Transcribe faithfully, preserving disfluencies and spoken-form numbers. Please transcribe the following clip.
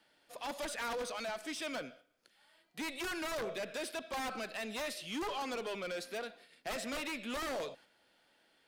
office hours on our fishermen. Did you know that this department, and yes, you, Honourable Minister, has made it law